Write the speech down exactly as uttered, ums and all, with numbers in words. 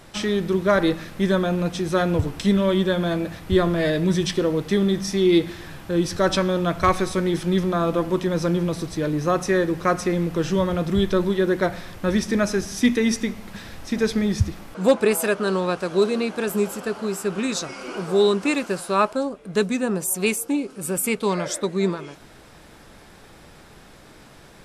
Наши другари идеме значи заедно во кино, идеме, имаме музички работилници, искачаме на кафе со нив, нивна работиме за нивна социјализација, едукација, им укажуваме на другите луѓе дека навистина се сите исти, сите сме исти. Во пресрет на новата година и празниците кои се ближат, волонтерите со апел да бидеме свесни за сето она што го имаме.